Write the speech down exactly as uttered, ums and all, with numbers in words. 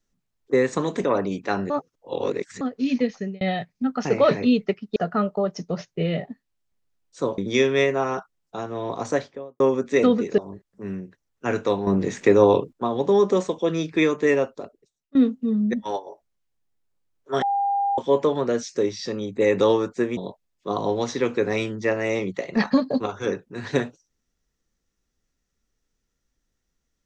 で、その時はにいたんで、あ、そうですね。あ、いいですね。なんかすごいはいはい。いいって聞いた観光地として。そう、有名な、あの、旭川動物園動物。っていうのも、うん、あると思うんですけど、まあ、もともとそこに行く予定だったんです。うんうん。でも、まあ、お友達と一緒にいて動物見ても、まあ、面白くないんじゃねみたいな、まあ、ふう